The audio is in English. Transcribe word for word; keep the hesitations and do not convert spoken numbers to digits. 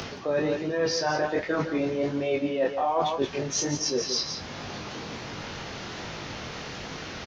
But ignore side of the companion may be at odds with consensus.